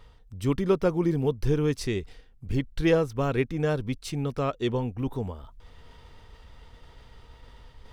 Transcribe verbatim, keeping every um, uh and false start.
জটিলতাগুলির মধ্যে রয়েছে ভিট্রিয়াস বা রেটিনার বিচ্ছিন্নতা এবং গ্লুকোমা।